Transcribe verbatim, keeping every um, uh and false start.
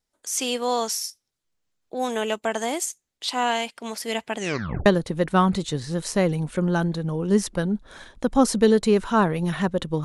Si vos uno lo perdés, ya es como si hubieras perdido. Relative advantages of sailing from London or Lisbon, the possibility of hiring a habitable